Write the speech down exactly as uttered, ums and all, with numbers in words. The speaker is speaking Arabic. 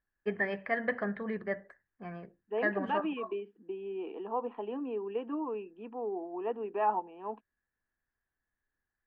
جدا. الكلب كان طولي بجد، يعني ده كلب ما يمكن بقى شاء بي الله. بي بي اللي هو بيخليهم يولدوا ويجيبوا ولاد ويبيعهم يعني.